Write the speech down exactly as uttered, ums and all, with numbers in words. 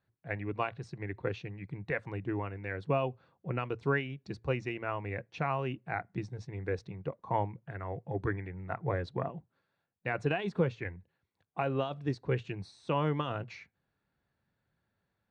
and you would like to submit a question, you can definitely do one in there as well. Or number three, just please email me at charlie at business and investing dot com and I'll, I'll bring it in that way as well. Now, today's question, I loved this question so much.